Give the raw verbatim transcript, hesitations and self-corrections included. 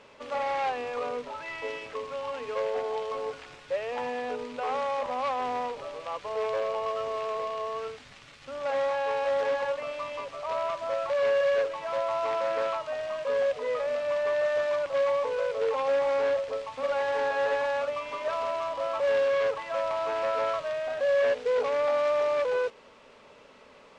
I will sing to you in the long labor. Lely, oh Lely, oh Lely, oh Lely, oh Lely, oh Lely.